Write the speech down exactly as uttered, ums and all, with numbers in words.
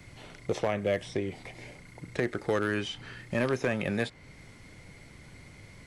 the slide decks, the tape recorder is, and everything in this